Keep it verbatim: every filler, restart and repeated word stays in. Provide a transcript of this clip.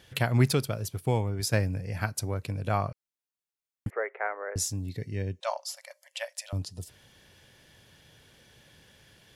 And we talked about this before, where we were saying that it had to work in the dark. Infrared cameras, and you got your dots that get projected onto the